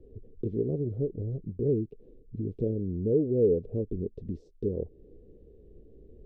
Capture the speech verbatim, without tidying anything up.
If your loving heart will not break, you have found no way of helping it to be still.